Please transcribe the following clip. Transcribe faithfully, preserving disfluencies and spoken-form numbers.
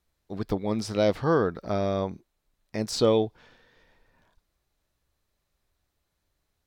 with the ones that I've heard. Um, and so